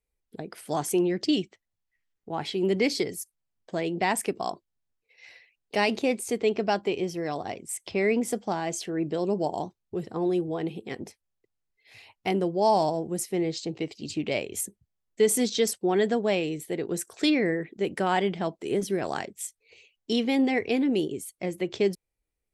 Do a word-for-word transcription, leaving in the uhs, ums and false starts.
like flossing your teeth, washing the dishes, playing basketball. Guide kids to think about the Israelites carrying supplies to rebuild a wall with only one hand. And the wall was finished in fifty-two days. This is just one of the ways that it was clear that God had helped the Israelites, even their enemies, as the kids